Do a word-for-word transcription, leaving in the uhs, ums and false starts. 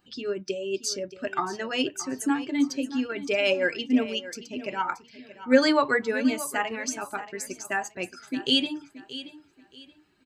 you a day to put on the weight, so it's not going to take you a day or even a week to take it off. Really what we're doing is setting ourselves up for success by creating